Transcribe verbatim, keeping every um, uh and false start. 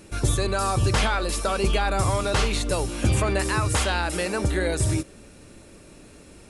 Send her off to college, thought he got her on a leash though. From the outside, man, them girls be